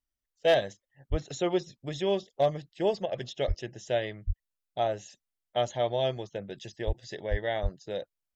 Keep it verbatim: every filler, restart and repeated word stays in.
Fairs. Was so was was yours? Um, yours might have been structured the same as as how mine was then, but just the opposite way round. That